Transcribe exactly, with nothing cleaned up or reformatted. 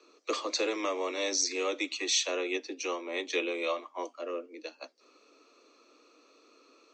به خاطر موانع زیادی که شرایط جامعه جلوی آنها قرار می‌دهد.